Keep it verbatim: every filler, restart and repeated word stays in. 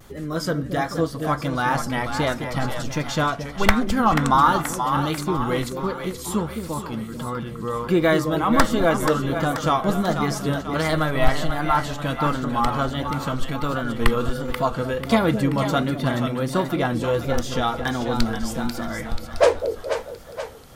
Unless I'm that close to fucking last and actually have the attempts to trick shot. When you turn on mods and it makes me rage quit, it's so fucking retarded, bro. Okay guys, man, I'm gonna show you guys a little Nuketown shot. Wasn't that distant, but I had my reaction. I'm not just gonna throw it in a montage or anything, so I'm just gonna throw it in a video just for the fuck of it. Can't really do much on Nuketown anyway, so hopefully you guys enjoy this little shot. I know it wasn't that distant, I'm sorry.